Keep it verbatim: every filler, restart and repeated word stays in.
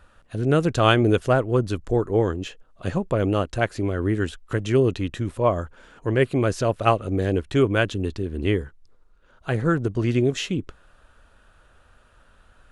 At another time, in the flat woods of Port Orange, I hope I am not taxing my reader's credulity too far, or making myself out a man of too imaginative an ear, I heard the bleating of sheep.